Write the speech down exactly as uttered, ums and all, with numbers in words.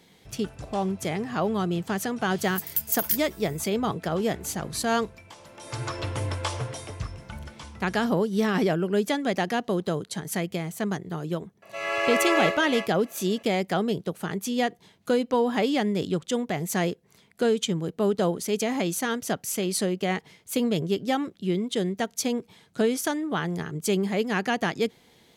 鐵礦井口外面發生爆炸，十一人死亡，九人受傷。大家好，以下係由陸女真為大家報道詳細嘅新聞內容。被稱為巴里九子嘅九名毒販之一，據報喺印尼獄中病逝。據傳媒報道，死者係三十四歲嘅，姓名譯音阮俊德清，佢身患癌症，喺雅加達一